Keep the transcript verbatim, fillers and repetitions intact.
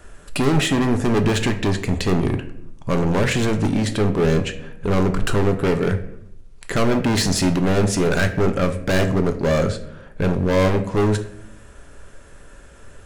Game shooting within the district is continued, on the marshes of the Eastern Branch and on the Potomac River. Common decency demands the enactment of bag limit laws and long closed